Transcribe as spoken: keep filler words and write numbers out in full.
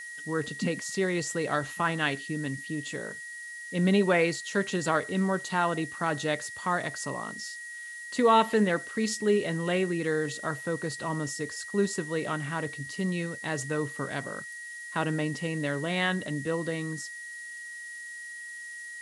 were to take seriously our finite human future. In many ways, churches are immortality projects par excellence. Too often, their priestly and lay leaders are focused almost exclusively on how to continue as though forever, how to maintain their land and buildings,